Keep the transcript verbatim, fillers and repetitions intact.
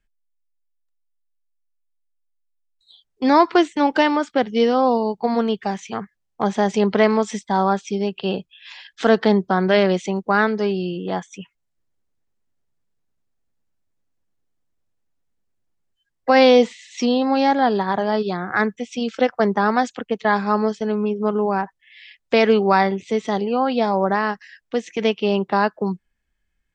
No, pues nunca hemos perdido comunicación. O sea, siempre hemos estado así de que frecuentando de vez en cuando y así. Pues sí, muy a la larga ya. Antes sí frecuentaba más porque trabajábamos en el mismo lugar, pero igual se salió y ahora pues que de que en cada